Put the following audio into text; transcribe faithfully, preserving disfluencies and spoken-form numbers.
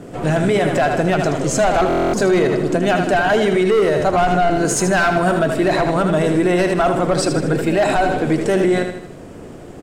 الأهمية متاع التنويع متاع الاقتصاد على المستويات والتنويع متاع أي ولاية. طبعا الصناعة مهمة، الفلاحة مهمة، هي الولاية هذه معروفة برشا بالفلاحة، فبالتالي